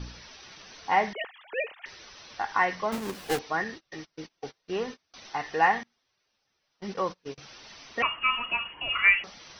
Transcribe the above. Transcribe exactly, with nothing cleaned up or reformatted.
As the icon will open, and click OK, apply, and OK.